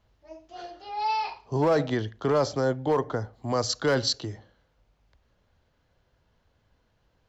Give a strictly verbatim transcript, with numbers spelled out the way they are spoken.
Лагерь Красная Горка, Москальский.